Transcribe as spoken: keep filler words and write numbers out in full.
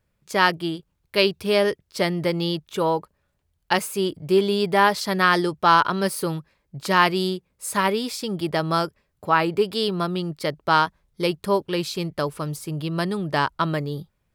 ꯆꯥꯒꯤ ꯀꯩꯊꯦꯜ ꯆꯟꯗꯅꯤ ꯆꯧꯛ ꯑꯁꯤ ꯗꯤꯜꯂꯤꯗ ꯁꯅꯥ ꯂꯨꯄꯥ ꯑꯃꯁꯨꯡ ꯖꯔꯤ ꯁꯥꯔꯤꯁꯤꯡꯒꯤꯗꯃꯛ ꯈ꯭ꯋꯥꯏꯗꯒꯤ ꯃꯃꯤꯡ ꯆꯠꯄ ꯂꯩꯊꯣꯛ ꯂꯩꯁꯤꯟ ꯇꯧꯐꯝꯁꯤꯡꯒꯤ ꯃꯅꯨꯡꯗ ꯑꯃꯅꯤ꯫